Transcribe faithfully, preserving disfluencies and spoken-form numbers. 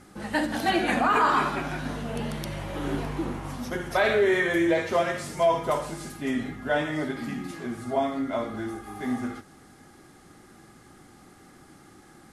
But by the way, the electronic smog toxicity, grinding with the teeth, is one of the things that